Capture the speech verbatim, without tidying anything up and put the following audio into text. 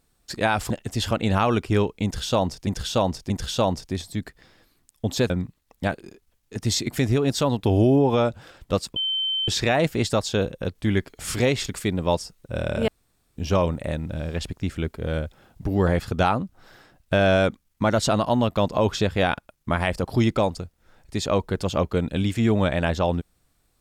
Ja, het is gewoon inhoudelijk heel interessant. Interessant, interessant. Het is natuurlijk ontzettend... Ja, het is, ik vind het heel interessant om te horen dat... beschrijven is dat ze het natuurlijk vreselijk vinden wat uh, ja. hun zoon en uh, respectievelijk uh, broer heeft gedaan. Uh, maar dat ze aan de andere kant ook zeggen, ja, maar hij heeft ook goede kanten. Het, is ook, het was ook een, een lieve jongen en hij zal nu